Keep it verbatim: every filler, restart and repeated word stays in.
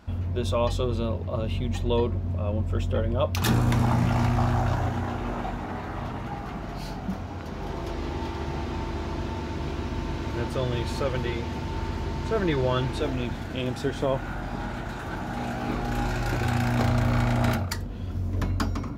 This also is a, a huge load uh, when first starting up. That's only seventy, seventy-one, seventy amps or so.